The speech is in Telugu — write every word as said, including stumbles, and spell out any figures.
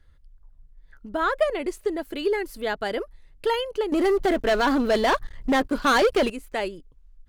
బాగా నడుస్తున్న ఫ్రీలాన్స్ వ్యాపారం, క్లయింట్ల నిరంతర ప్రవాహం వల్ల నాకు హాయి కలిగిస్తాయి.